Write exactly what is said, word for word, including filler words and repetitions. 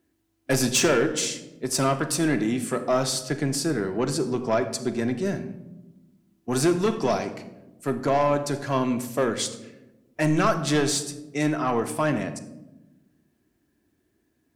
As a church, it's an opportunity for us to consider, what does it look like to begin again? What does it look like for God to come first, and not just in our finance,